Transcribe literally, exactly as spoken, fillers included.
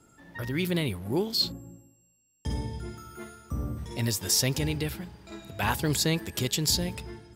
Are there even any rules? And is the sink any different? The bathroom sink, the kitchen sink?